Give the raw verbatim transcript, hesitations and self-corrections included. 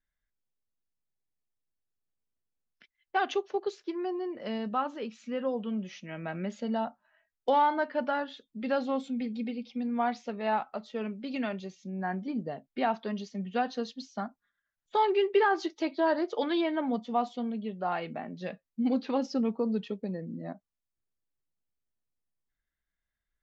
Ya çok fokus girmenin e, bazı eksileri olduğunu düşünüyorum ben. Mesela o ana kadar biraz olsun bilgi birikimin varsa veya atıyorum bir gün öncesinden değil de bir hafta öncesinde güzel çalışmışsan son gün birazcık tekrar et. Onun yerine motivasyonunu gir daha iyi bence. Motivasyon o konuda çok önemli ya.